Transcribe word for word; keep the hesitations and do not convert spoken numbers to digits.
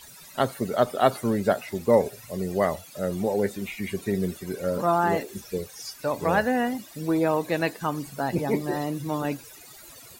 as for the, as, as for his actual goal, I mean, wow, um, what a way to introduce your team into the uh, right. Into, Stop yeah. right there. We are going to come to that, young man, Mike.